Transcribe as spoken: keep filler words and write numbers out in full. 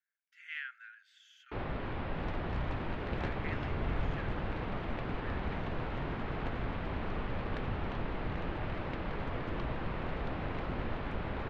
Damn, that is so